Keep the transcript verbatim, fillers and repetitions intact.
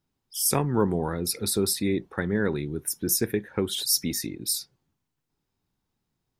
Some remoras associate primarily with specific host species.